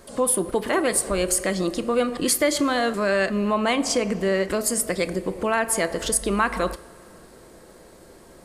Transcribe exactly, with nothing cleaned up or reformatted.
sposób poprawiać swoje wskaźniki, bowiem jesteśmy w momencie, gdy procesy takie jak depopulacja, te wszystkie makro